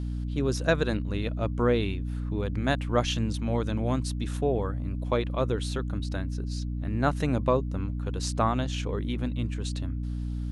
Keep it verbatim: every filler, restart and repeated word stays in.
He was evidently a brave who had met Russians more than once before in quite other circumstances, and nothing about them could astonish or even interest him.